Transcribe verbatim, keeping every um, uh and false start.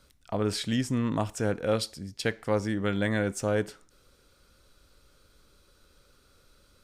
Aber das Schließen macht sie halt erst, die checkt quasi über eine längere Zeit.